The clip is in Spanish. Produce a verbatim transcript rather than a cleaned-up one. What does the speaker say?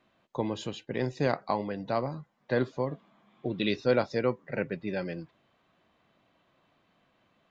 Como su experiencia aumentaba, Telford utilizó el acero repetidamente.